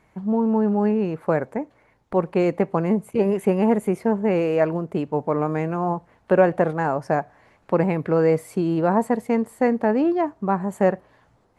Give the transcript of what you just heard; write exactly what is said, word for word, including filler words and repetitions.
Es muy, muy, muy fuerte porque te ponen cien cien ejercicios de algún tipo, por lo menos, pero alternados. O sea, por ejemplo, de si vas a hacer cien sentadillas, vas a hacer